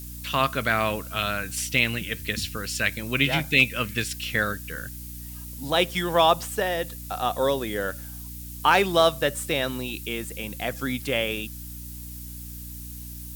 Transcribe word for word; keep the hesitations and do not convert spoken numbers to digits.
talk about uh, Stanley Ipkiss for a second. What did yeah. you think of this character? Like you, Rob, said uh, earlier, I love that Stanley is an everyday